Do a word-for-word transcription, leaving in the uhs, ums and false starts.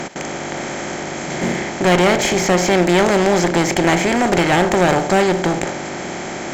горячий совсем белый музыка из кинофильма бриллиантовая рука ютуб